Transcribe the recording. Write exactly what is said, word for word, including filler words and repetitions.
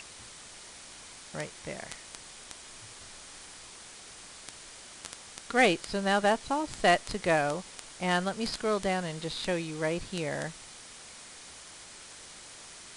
right there. Great, so now that's all set to go, and let me scroll down and just show you right here.